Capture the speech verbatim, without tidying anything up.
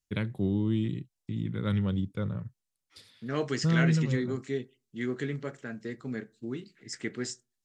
era Guy y la animalita, no. No, pues claro, Ay, es no que yo me digo que, yo digo que lo impactante de comer cuy es que pues